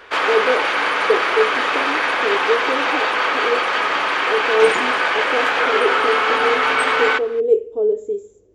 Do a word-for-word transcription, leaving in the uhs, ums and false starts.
Whether the petition can also help public authorities across public sentiment to formulate policies.